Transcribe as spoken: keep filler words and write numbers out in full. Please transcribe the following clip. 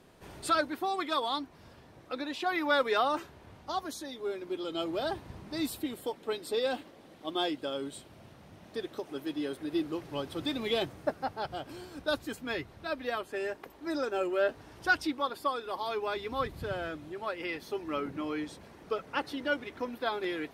So before we go on, I'm going to show you where we are. Obviously we're in the middle of nowhere. These few footprints here, I made those. Did a couple of videos and they didn't look right, so I did them again. That's just me. Nobody else here. Middle of nowhere. It's actually by the side of the highway. You might um, you might hear some road noise, but actually nobody comes down here. It,